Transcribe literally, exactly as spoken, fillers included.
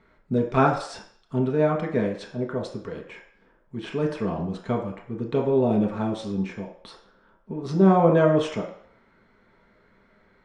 They passed under the outer gate and across the bridge, which later on was covered with a double line of houses and shops, but was now a narrow strip.